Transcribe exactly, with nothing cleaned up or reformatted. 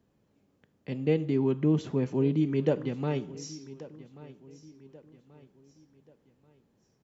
And then there were those who have already made up their minds